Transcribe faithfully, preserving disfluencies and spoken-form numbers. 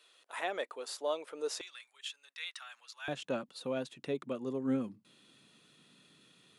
A hammock was slung from the ceiling, which in the daytime was lashed up so as to take but little room.